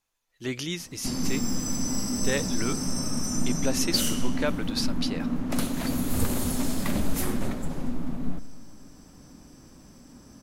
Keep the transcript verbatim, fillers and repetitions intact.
L'église est citée dès le et placée sous le vocable de saint Pierre.